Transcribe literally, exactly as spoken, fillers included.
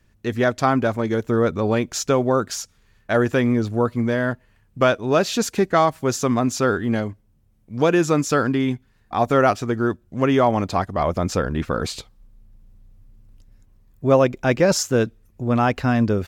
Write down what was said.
If you have time, definitely go through it. The link still works. Everything is working there. But let's just kick off with some uncertain, you know, what is uncertainty? I'll throw it out to the group. What do you all want to talk about with uncertainty first? Well, I, I guess that when I kind of